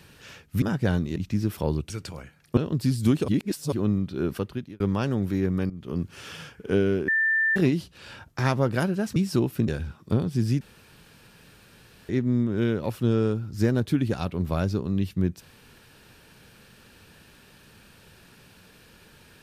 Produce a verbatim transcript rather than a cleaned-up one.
Wie mag gern ich diese Frau so, so toll. Und sie ist durchaus und äh, vertritt ihre Meinung vehement und äh, aber gerade das, wieso finde ich, ja, sie sieht eben äh, auf eine sehr natürliche Art und Weise und nicht mit